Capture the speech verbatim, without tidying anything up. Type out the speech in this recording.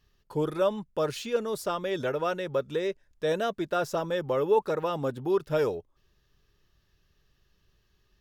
ખુર્રમ પર્શિયનો સામે લડવાને બદલે તેના પિતા સામે બળવો કરવા મજબૂર થયો.